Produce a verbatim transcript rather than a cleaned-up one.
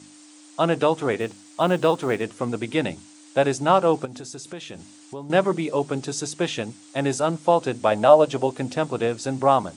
Unadulterated, unadulterated from the beginning, that is not open to suspicion, will never be open to suspicion, and is unfaulted by knowledgeable contemplatives and Brahmins.